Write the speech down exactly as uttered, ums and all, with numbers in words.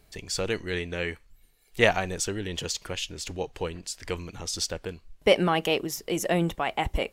things. So I don't really know. Yeah, and it's a really interesting question as to what point the government has to step in. BitMyGate was is owned by Epic,